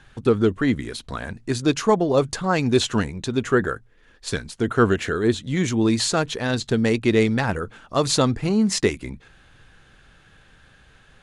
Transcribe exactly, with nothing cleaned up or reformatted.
of the previous plan is the trouble of tying the string to the trigger, since the curvature is usually such as to make it a matter of some painstaking